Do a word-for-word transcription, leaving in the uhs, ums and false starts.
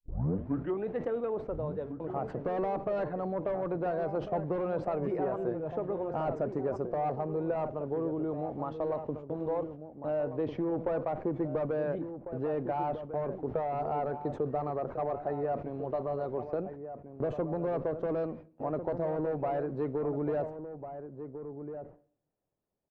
উল্টো নিতে চাবি ব্যবস্থা দেওয়া যাবে। আচ্ছা, তাহলে আপনার এখানে মোটামুটি জায়গা আছে, সব ধরনের সার্ভিস আছে, সব রকম। আচ্ছা ঠিক আছে, তো আলহামদুলিল্লাহ আপনার গরুগুলি মাশাআল্লাহ খুব সুন্দর, দেশীয় উপায় প্রাকৃতিক ভাবে যে ঘাস খড় কুটা আর কিছু দানাদার খাবার খাইয়ে আপনি মোটা তাজা করছেন। দর্শক বন্ধুরা, তো চলেন, অনেক কথা হলো, বাইরে যে গরুগুলি আছে বাইরে যে গরুগুলি আছে